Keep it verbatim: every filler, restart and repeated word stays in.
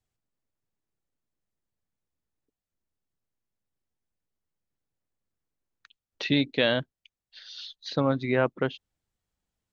ठीक है, समझ गया प्रश्न।